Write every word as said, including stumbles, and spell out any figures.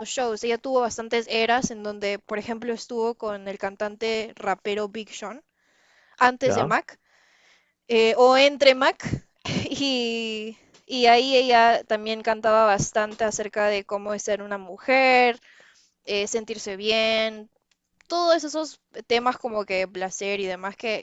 shows. Ella tuvo bastantes eras en donde, por ejemplo, estuvo con el cantante rapero Big Sean antes de ¿Ya? Mac, eh, o entre Mac, y, y ahí ella también cantaba bastante acerca de cómo es ser una mujer, eh, sentirse bien, todos esos temas como que placer y demás que,